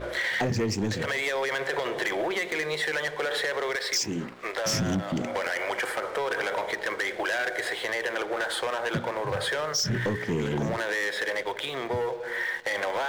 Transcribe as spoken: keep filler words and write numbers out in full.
Esta medida obviamente contribuye a que el inicio del año escolar sea progresivo. Sí, da, sí, bueno, hay muchos factores, la congestión vehicular que se genera en algunas zonas de la conurbación, sí, okay, en la comuna de Serena y Coquimbo, en Ovalle,